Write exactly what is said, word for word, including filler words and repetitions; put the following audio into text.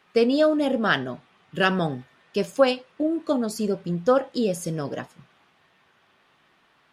Tenía un hermano, Ramón, que fue un conocido pintor y escenógrafo.